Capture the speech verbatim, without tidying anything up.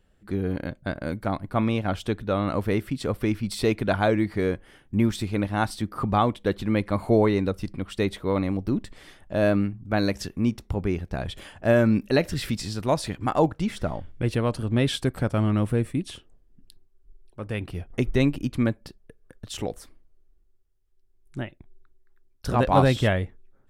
Uh, uh, kan, camera-stukken dan een O V-fiets. O V-fiets, zeker de huidige nieuwste generatie, natuurlijk gebouwd dat je ermee kan gooien en dat hij het nog steeds gewoon helemaal doet. Um, bij een elektrisch niet proberen thuis. Um, elektrische fiets is het lastiger, maar ook diefstal. Weet je wat er het meest stuk gaat aan een O V-fiets? Wat denk je? Ik denk iets met het slot. Nee. Trapas. Wat, wat denk jij?